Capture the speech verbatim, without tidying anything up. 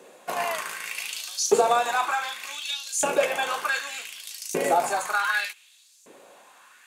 Zavádě na pravém průdě, ale Sebery dopredu. Stacia strana